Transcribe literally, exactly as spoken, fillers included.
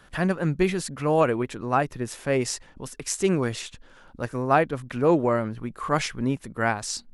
kind of ambitious glory which lighted his face was extinguished, like the light of glowworms we crush beneath the grass.